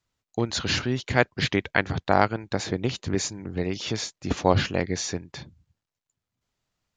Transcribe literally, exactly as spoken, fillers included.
Unsere Schwierigkeit besteht einfach darin, dass wir nicht wissen, welches die Vorschläge sind.